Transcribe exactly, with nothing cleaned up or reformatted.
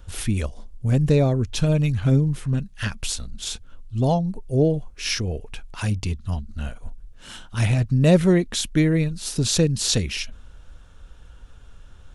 feel when they are returning home from an absence, long or short, I did not know. I had never experienced the sensation.